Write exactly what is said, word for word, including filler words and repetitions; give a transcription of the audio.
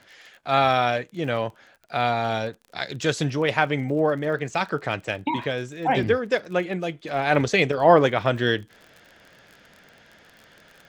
uh, you know, uh, I just enjoy having more American soccer content yeah, because it, there, there, like, and like uh, Adam was saying, there are like a hundred.